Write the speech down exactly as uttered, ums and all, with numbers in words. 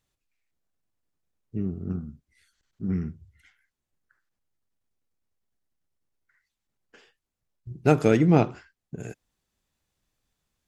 うん、うん、うん。なんか今、